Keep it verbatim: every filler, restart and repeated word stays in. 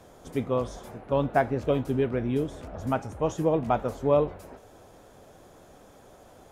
It's because the contact is going to be reduced as much as possible, but as well